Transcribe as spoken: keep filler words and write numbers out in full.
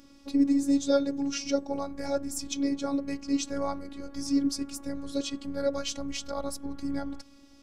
T V'de izleyicilerle buluşacak olan Deha dizisi için heyecanlı bekleyiş devam ediyor. Dizi yirmi sekiz Temmuz'da çekimlere başlamıştı. Aras Bulut İynemli